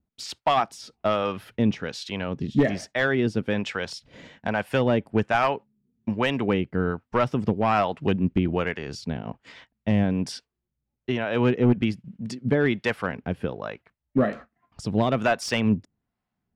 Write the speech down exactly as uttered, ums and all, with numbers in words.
spots of interest, you know, these, yeah. these areas of interest. And I feel like without Wind Waker, Breath of the Wild wouldn't be what it is now. And, you know, it would, it would be d- very different, I feel like. Right. So a lot of that same